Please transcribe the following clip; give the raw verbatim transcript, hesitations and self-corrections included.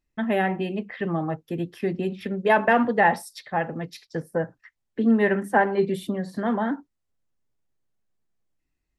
hayallerini kırmamak gerekiyor diye düşünüyorum. Ya ben bu dersi çıkardım açıkçası. Bilmiyorum sen ne düşünüyorsun ama.